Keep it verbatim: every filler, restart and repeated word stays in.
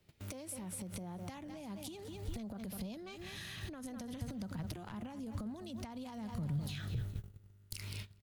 Tes ás sete da tarde aquí en Cuac F M no ciento tres punto catro, a Radio Comunitaria da Coruña.